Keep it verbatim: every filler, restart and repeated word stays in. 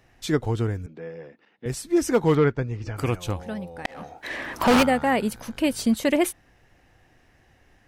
씨가 거절했는데 에스비에스가 거절했다는 얘기잖아요. 그렇죠. 그러니까요. 거기다가 이제 국회에 진출을 했